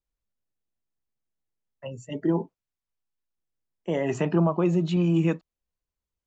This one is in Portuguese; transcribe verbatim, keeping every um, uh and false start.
É sempre, um- é sempre uma coisa de